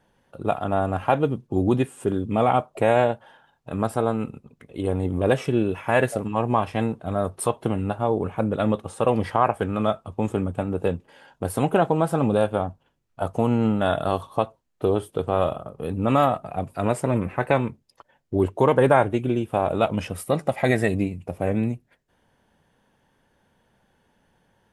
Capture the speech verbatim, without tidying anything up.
لا، انا انا حابب وجودي في الملعب ك مثلا، يعني بلاش الحارس المرمى عشان انا اتصبت منها ولحد الان متاثره ومش هعرف ان انا اكون في المكان ده تاني. بس ممكن اكون مثلا مدافع، اكون آه، خط وسط، فان انا ابقى مثلا حكم والكرة بعيدة عن رجلي، فلا مش هستلطف حاجة زي دي، انت فاهمني.